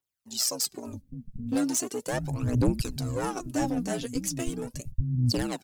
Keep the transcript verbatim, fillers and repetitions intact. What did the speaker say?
du sens pour nous. Lors de cette étape, on va donc devoir davantage expérimenter. Cela va